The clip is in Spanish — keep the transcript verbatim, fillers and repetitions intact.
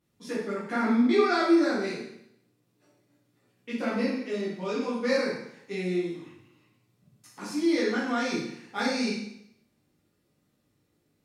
Pero cambió la vida de él. Y también eh, podemos ver, eh, así hermano, ahí hay